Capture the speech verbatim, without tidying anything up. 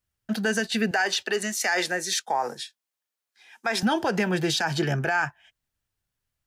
das atividades presenciais nas escolas. Mas não podemos deixar de lembrar